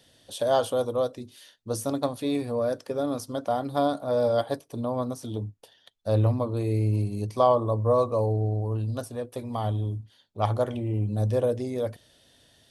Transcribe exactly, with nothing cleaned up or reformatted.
شائعة شوية دلوقتي، بس أنا كان في هوايات كده أنا سمعت عنها، آآ حتّة إن هو الناس اللي اللي هم بيطلعوا الأبراج أو الناس اللي هي بتجمع ال الأحجار النادرة دي.